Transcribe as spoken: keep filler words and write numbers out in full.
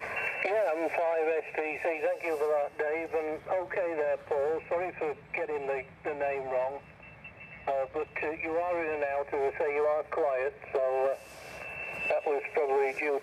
Yeah, I'm five S T C, thank you for that, Dave, and okay there, Paul, sorry for getting the, the name wrong, uh, but uh, you are in and out, as I say, you are quiet, so uh, that was probably due